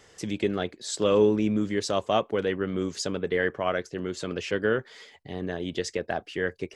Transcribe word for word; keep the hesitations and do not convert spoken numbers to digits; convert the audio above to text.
See if you can like slowly move yourself up where they remove some of the dairy products, they remove some of the sugar, and uh, you just get that pure cacao